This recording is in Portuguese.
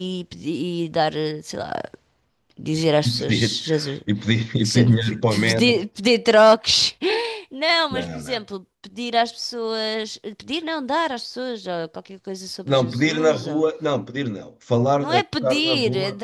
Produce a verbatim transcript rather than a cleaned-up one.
e, e dar, sei lá, dizer às E pessoas pedir, Jesus, e pedir, e pedir se- dinheiro para o pedir, metro. pedir trocos. Não, mas por Não, não. exemplo, pedir às pessoas, pedir não, dar às pessoas ó, qualquer coisa sobre Não, pedir na Jesus. Ou... rua, não, pedir não. Falar, Não a é tocar na pedir, é rua.